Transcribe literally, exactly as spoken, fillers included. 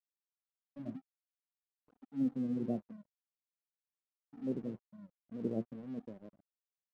मेरी बात सुनो, मेरी बात सुनो, मेरी बात सुनो, मैं कह रहा हूँ